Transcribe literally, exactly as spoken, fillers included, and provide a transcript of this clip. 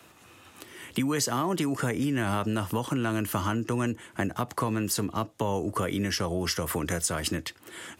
Die U S A und die Ukraine haben nach wochenlangen Verhandlungen ein Abkommen zum Abbau ukrainischer Rohstoffe unterzeichnet.